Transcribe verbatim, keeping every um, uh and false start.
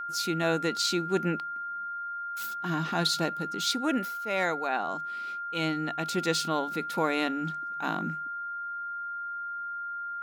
you know, that she wouldn't, uh, how should I put this? She wouldn't fare well in a traditional Victorian um,